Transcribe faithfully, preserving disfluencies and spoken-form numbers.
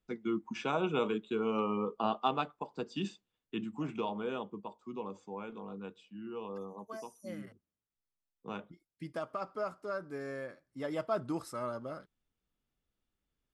sac de couchage avec euh, un hamac portatif. Et du coup, je dormais un peu partout dans la forêt, dans la nature, euh, un peu partout. Ouais. Ouais. Puis t'as pas peur, toi, de... Il n'y a, y a pas d'ours hein, là-bas?